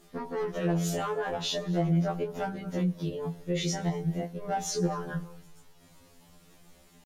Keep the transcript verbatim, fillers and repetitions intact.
Oltre la strada lascia il Veneto entrando in Trentino, precisamente in Valsugana.